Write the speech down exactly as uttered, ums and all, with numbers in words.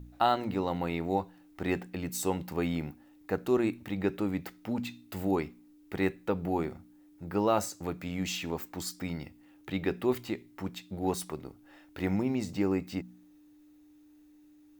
ангела моего пред лицом Твоим, который приготовит путь Твой пред Тобою, глас вопиющего в пустыне. Приготовьте путь Господу, прямыми сделайте